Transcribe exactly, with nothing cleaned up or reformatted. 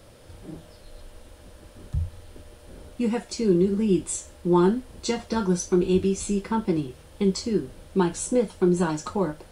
You have two new leads. One, Jeff Douglas from A B C Company, and two, Mike Smith from Zeiss Corp.